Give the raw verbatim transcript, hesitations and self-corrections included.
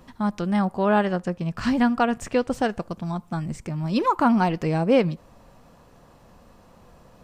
あとね、怒られた時に階段から突き落とされたこともあったんですけども、今考えるとやべえみ